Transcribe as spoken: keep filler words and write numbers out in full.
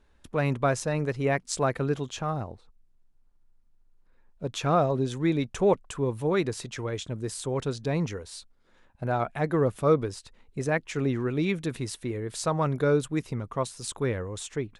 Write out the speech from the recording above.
explained by saying that he acts like a little child. A child is really taught to avoid a situation of this sort as dangerous, and our agoraphobist is actually relieved of his fear if someone goes with him across the square or street.